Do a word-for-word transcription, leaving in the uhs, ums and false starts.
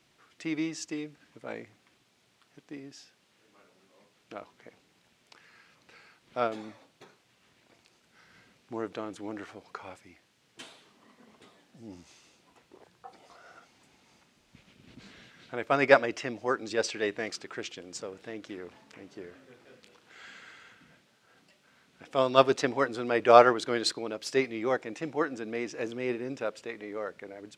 T Vs, Steve, if I hit these? Oh, okay. Um, more of Don's wonderful coffee. Mm. And I finally got my Tim Hortons yesterday thanks to Christian, so thank you, thank you. I fell in love with Tim Hortons when my daughter was going to school in upstate New York, and Tim Hortons has made, has made it into upstate New York, and I was